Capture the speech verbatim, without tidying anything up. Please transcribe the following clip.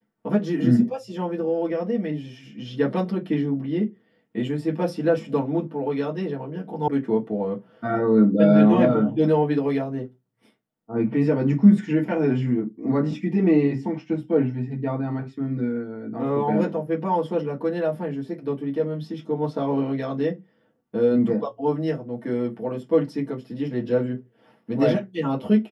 En fait, je, je sais Hmm. pas si j'ai envie de re-regarder, mais j- il y a plein de trucs que j'ai oubliés. Et je sais pas si là, je suis dans le mood pour le regarder. J'aimerais bien qu'on en veut, tu vois, pour euh, Ah ouais, mettre bah alors dedans et pour là, me donner envie de regarder. avec plaisir. Bah, du coup, ce que je vais faire, je- on va discuter, mais sans que je te spoil. Je vais essayer de garder un maximum de- Euh, d'infos en quand vrai, même. t'en fais pas. En soi, je la connais la fin et je sais que dans tous les cas, même si je commence à re-regarder, euh, tout va Ok. me revenir. Donc, euh, pour le spoil, tu sais, comme je t'ai dit, je l'ai déjà vu. Mais déjà, Ouais. il y a un truc.